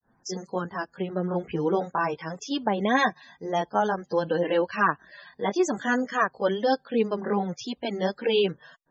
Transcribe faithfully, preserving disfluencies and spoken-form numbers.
จึงควรทาครีมบำรุงผิวลงไปทั้งที่ใบหน้าและก็ลำตัวโดยเร็วค่ะและที่สำคัญค่ะควรเลือกครีมบำรุงที่เป็นเนื้อครีม